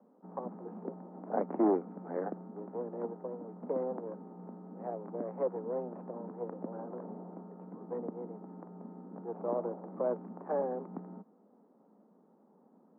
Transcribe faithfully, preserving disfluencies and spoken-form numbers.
Thank you, Mayor. We're doing everything we can. We're, we have a very heavy rainstorm here in Atlanta. It's preventing any disorder at the present time.